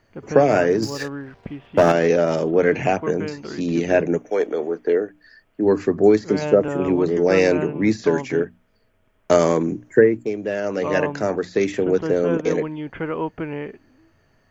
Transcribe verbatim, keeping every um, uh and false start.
surprised by uh, what had happened. He had an appointment with her. He worked for Boyce Construction. And, uh, he was a land researcher. Um, Trey came down. They um, had a conversation with him. And when you try to open it,